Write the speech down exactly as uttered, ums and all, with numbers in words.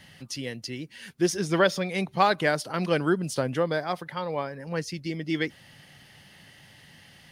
T N T. This is the Wrestling Incorporated podcast. I'm Glenn Rubenstein, joined by Alfred Konuwa and N Y C Demon Diva.